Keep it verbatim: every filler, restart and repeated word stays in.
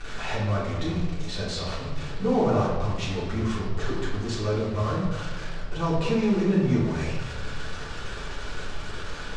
My head might be dim, he said softly, nor will I puncture your beautiful coat with this lead of mine, but I'll kill you in a new way.